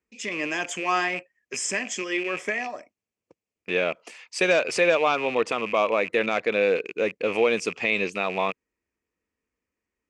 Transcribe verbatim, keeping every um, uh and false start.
teaching, and that's why essentially we're failing. Yeah. Say that, say that line one more time about like, they're not going to, like, avoidance of pain is not long.